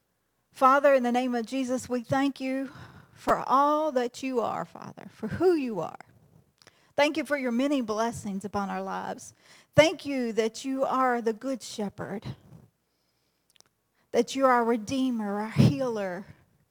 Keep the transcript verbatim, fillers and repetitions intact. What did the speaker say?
Father, in the name of Jesus, we thank you for all that you are, Father, for who you are. Thank you for your many blessings upon our lives. Thank you that you are the good shepherd, that you are our redeemer, our healer,